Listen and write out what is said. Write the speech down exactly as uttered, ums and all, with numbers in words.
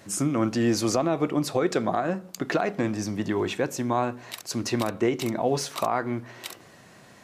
Und die Susanna wird uns heute mal begleiten in diesem Video. Ich werde sie mal zum Thema Dating ausfragen.